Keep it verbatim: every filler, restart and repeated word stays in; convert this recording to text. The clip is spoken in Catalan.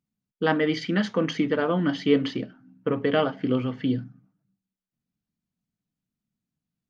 La medicina es considerava una ciència, propera a la filosofia.